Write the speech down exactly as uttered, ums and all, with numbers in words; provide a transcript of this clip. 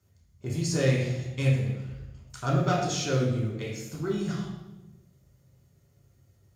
If you say, Anthony, I'm about to show you a three